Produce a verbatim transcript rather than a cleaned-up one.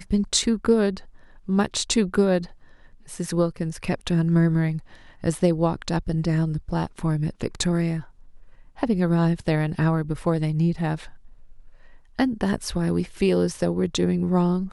been too good, much too good," Missus Wilkins kept on murmuring as they walked up and down the platform at Victoria, having arrived there an hour before they need have. "And that's why we feel as though we're doing wrong.